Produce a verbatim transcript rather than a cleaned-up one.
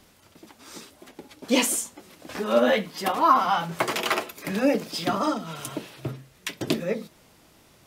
Yes! Good job! Good job! Good.